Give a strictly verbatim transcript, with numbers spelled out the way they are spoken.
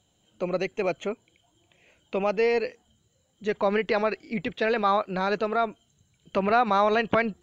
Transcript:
তোমরা দেখতে পাচ্ছ। তোমাদের যে কমিউনিটি আমার ইউটিউব চ্যানেলে মা না হলে তোমরা তোমরা মা অনলাইন পয়েন্ট